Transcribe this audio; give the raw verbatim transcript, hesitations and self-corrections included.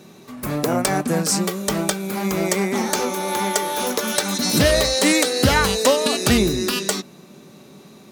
Não Natanzinho.